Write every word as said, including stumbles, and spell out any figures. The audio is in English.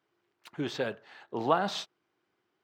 who said, lest